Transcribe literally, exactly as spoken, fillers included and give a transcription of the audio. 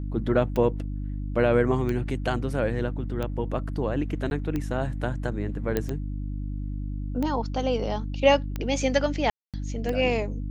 cultura pop, para ver más o menos qué tanto sabes de la cultura pop actual y qué tan actualizada estás también, ¿te parece? Me gusta la idea. Creo que me siento confiada. Siento Dale. que